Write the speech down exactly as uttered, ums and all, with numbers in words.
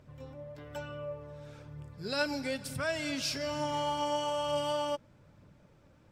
لم قد فيشون